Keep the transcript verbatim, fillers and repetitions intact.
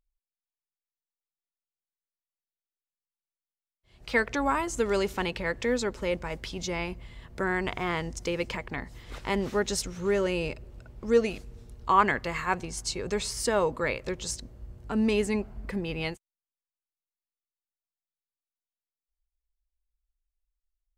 Character-wise, the really funny characters are played by P J Byrne and David Koechner, and we're just really, really honored to have these two. They're so great. They're just amazing comedians.